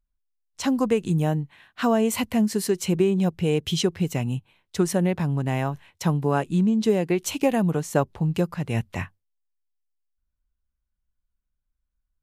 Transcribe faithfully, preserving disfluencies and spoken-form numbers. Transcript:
천구백이 년 하와이 사탕수수 재배인협회의 비숍 회장이 조선을 방문하여 정부와 이민조약을 체결함으로써 본격화되었다.